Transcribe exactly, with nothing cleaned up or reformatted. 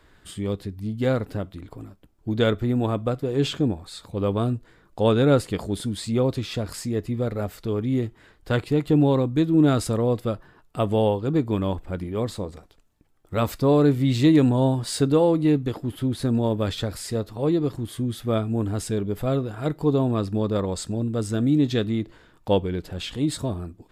خصوصیات دیگر تبدیل کند. او در پی محبت و عشق ماست. خداوند قادر است که خصوصیات شخصیتی و رفتاری تک تک ما را بدون اثرات و عواقب گناه پدیدار سازد. رفتار ویژه ما، صدای به خصوص ما و شخصیت‌های به خصوص و منحصر به فرد هر کدام از ما در آسمان و زمین جدید قابل تشخیص خواهند بود.